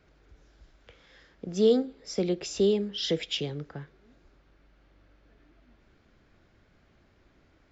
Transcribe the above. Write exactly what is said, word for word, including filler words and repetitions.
день с алексеем шевченко